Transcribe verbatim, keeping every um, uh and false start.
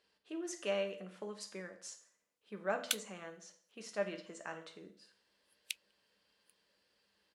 He was gay and full of spirits. He rubbed his hands. He studied his attitudes.